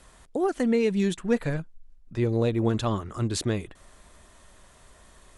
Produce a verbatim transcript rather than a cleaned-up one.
Or they may have used wicker, the young lady went on, undismayed.